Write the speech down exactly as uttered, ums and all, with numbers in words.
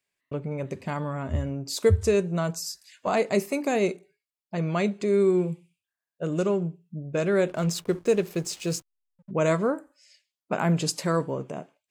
looking at the camera, and scripted, not, well, I, I think I, I might do a little better at unscripted if it's just whatever, but I'm just terrible at that.